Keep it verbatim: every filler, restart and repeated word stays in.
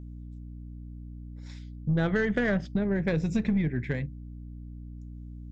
Not very fast, not very fast. It's a commuter train.